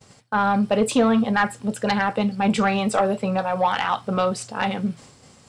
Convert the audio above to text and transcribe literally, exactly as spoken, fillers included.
um, but it's healing, and that's what's going to happen. My drains are the thing that I want out the most. I am